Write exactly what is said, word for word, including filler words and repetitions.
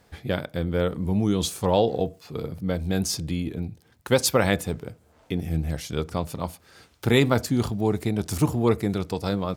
Ja, en we bemoeien ons vooral op uh, met mensen die een kwetsbaarheid hebben in hun hersenen. Dat kan vanaf prematuur geboren kinderen, te vroeg geboren kinderen tot helemaal